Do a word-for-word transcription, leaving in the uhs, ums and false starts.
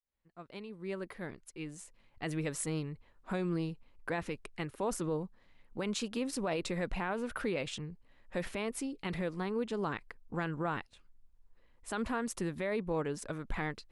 of any real occurrence is, as we have seen, homely, graphic, and forcible, when she gives way to her powers of creation, her fancy and her language alike run riot, sometimes to the very borders of apparent